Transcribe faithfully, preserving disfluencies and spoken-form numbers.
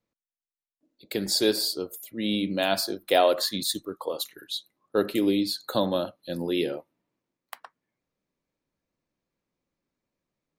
It consists of three massive galaxy superclusters: Hercules, Coma, and Leo.